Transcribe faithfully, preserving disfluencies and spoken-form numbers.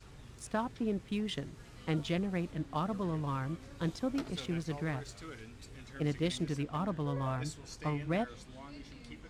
Stop the infusion and generate an audible alarm until the issue is addressed. In addition to the audible alarm, a red